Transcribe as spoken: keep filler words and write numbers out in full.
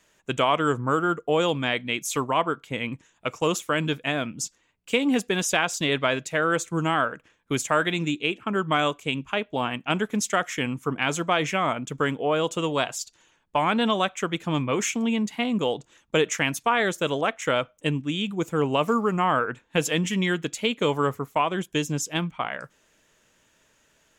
the daughter of murdered oil magnate Sir Robert King, a close friend of M's. King has been assassinated by the terrorist Renard, who is targeting the eight hundred mile King pipeline under construction from Azerbaijan to bring oil to the West. Bond and Elektra become emotionally entangled, but it transpires that Elektra, in league with her lover Renard, has engineered the takeover of her father's business empire.